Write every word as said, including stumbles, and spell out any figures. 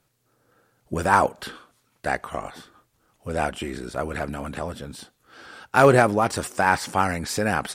Without that cross, without Jesus, I would have no intelligence. I would have lots of fast-firing synapses